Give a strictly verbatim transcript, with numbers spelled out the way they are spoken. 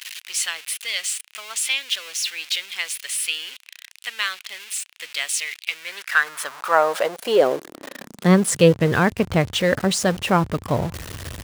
Besides this, the Los Angeles region has the sea, the mountains, the desert, and many kinds of grove and field. Landscape and architecture are subtropical.